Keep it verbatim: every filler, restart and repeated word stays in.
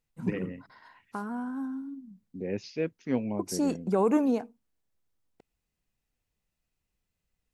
네. 아, 네, 에스에프 혹시 영화들은 여름이